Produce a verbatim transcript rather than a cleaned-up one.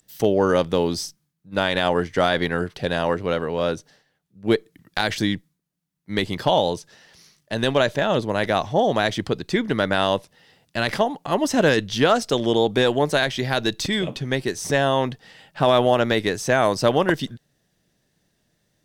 four of those nine hours driving or ten hours, whatever it was, with actually making calls. And then what I found is when I got home, I actually put the tube to my mouth, and I come, almost had to adjust a little bit once I actually had the tube to make it sound how I want to make it sound. So I wonder if you...